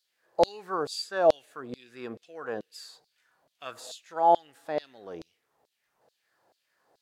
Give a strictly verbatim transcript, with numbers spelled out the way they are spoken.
oversell for you the importance of strong family.